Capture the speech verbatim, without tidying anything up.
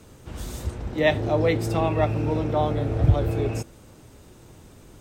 Yeah, a week's time we're up in Wollongong, and, and hopefully it's